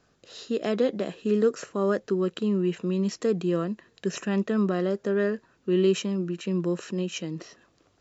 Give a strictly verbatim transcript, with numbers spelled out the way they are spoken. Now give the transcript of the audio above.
he added that he looks forward to working with Minister Dione to strengthen bilateral relations between both nations.